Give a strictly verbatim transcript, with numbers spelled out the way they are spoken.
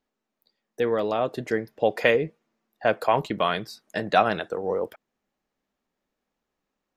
They were allowed to drink pulque, have concubines, and dine at the royal palace.